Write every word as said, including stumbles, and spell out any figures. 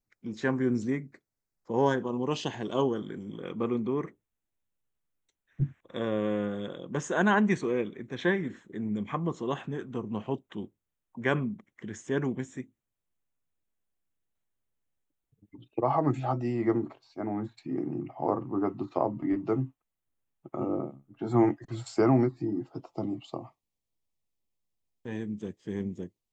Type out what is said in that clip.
الشامبيونز ليج، فهو هيبقى المرشح الاول للبالون دور. آه بس انا عندي سؤال، انت شايف ان محمد صلاح نقدر نحطه جنب كريستيانو وميسي؟ بصراحة ما فيش حد يجي جنب كريستيانو وميسي، يعني الحوار بجد صعب جدا. آه، كريستيانو كريستيانو وميسي في حتة تانية بصراحة. فهمتك فهمتك